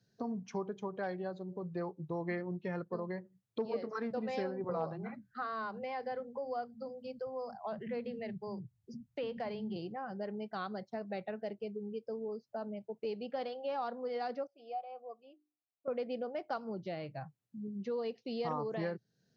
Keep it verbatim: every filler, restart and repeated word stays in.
तुम छोटे छोटे आइडियाज उनको दो, दोगे, उनकी हेल्प करोगे, तो वो यस तुम्हारी तो इतनी मैं सैलरी उनको, बढ़ा देंगे। हाँ मैं अगर उनको वर्क दूंगी तो वो ऑलरेडी मेरे को पे करेंगे ही ना। अगर मैं काम अच्छा बेटर करके दूंगी तो वो उसका मेरे को पे भी करेंगे, और मेरा जो फियर है वो भी थोड़े दिनों में कम हो जाएगा। जो एक फियर हाँ हो रहा है फियर